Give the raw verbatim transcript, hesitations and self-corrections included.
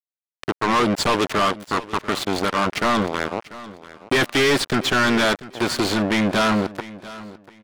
to promote and sell the drug for purposes that aren't shown on the label. The F D A is concerned that this isn't being done with the